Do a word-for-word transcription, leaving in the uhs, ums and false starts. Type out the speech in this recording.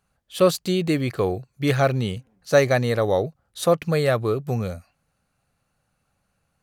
षष्ठी देवीखौ बिहारनि जायगानि रावाव छठ मैयाबो बुङो।